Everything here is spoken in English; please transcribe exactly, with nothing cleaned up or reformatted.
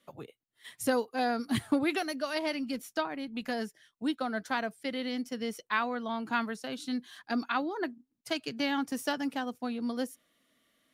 with. So um, we're going to go ahead and get started because we're going to try to fit it into this hour long conversation. Um, I want to take it down to Southern California. Melissa,